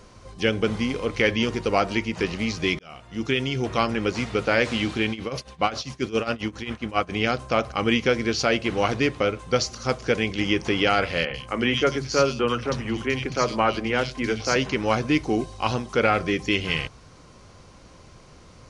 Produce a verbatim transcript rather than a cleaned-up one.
जंगबंदी और कैदियों के तबादले की तजवीज देगा। यूक्रेनी हुकाम ने मजीद बताया कि यूक्रेनी वफ्द बातचीत के दौरान यूक्रेन की मादनियात तक अमेरिका की रसाई के मुआहदे पर दस्तखत करने के लिए तैयार है। अमेरिका के सदर डोनाल्ड ट्रंप यूक्रेन के साथ मादनियात की रसाई के मुआहदे को अहम करार देते हैं।